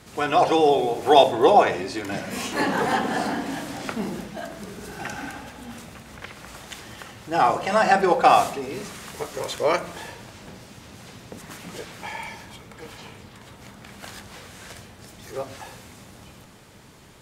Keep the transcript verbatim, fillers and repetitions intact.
We're not all Rob Roys, you know. Now, can I have your card, please? That's right. You got